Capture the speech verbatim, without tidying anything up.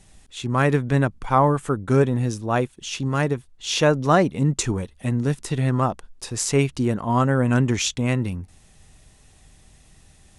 She might have been a power for good in his life. She might have shed light into it and lifted him up to safety and honor and understanding.